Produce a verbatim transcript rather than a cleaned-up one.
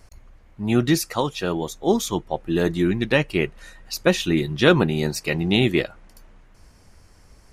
Nudist culture was also popular during the decade, especially in Germany and Scandinavia.